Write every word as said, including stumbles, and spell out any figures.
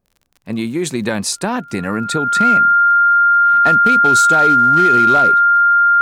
and you usually don't start dinner until ten. And people stay really late.